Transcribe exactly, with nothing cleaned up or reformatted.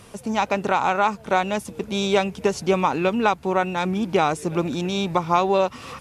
Pastinya akan terarah kerana seperti yang kita sedia maklum laporan media sebelum ini bahawa